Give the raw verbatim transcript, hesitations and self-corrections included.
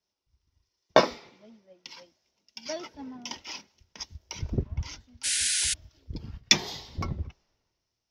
Vem, vem, vem. Vem, Samuel.